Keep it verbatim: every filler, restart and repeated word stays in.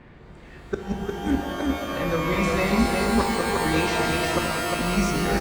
And the reason for creation is easier.